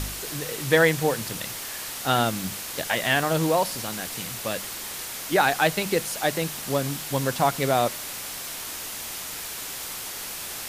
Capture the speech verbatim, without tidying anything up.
very important to me. Um, I, and I don't know who else is on that team, but yeah, I, I think it's, I think when, when we're talking about